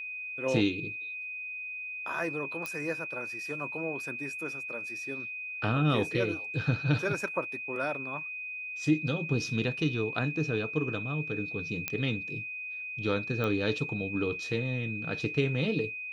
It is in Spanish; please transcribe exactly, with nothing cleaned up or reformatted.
Pero, sí. Ay, bro, ¿cómo sería esa transición o cómo sentiste tú esa transición? Ah, Porque ok. sí ha de, sí ha de ser particular, ¿no? Sí, no, pues mira que yo antes había programado, pero inconscientemente. Yo antes había hecho como blogs en H T M L.